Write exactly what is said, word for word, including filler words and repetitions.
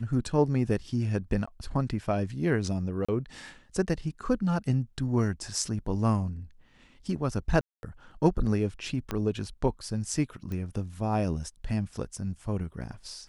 who told me that he had been twenty-five years on the road, said that he could not endure to sleep alone. He was a peddler, openly of cheap religious books and secretly of the vilest pamphlets and photographs.